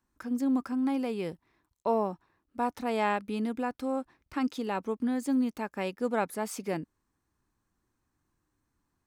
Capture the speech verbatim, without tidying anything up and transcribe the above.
मोखांजों मोखां नायलायो अ बाथ्राया बेनोब्लाथ थांखि लाब्रबनो जोंनि थाखाय गोब्राब जासिगोन.